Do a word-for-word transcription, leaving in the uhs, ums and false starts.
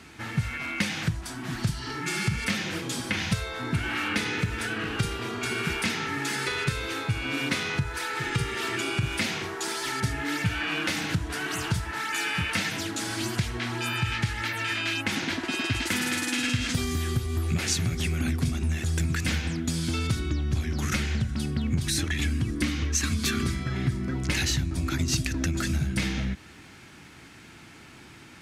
마지막 힘을 알고 만나 했던 그날, 얼굴은, 목소리를, 상처를 다시 한번 강인시켰던 그날.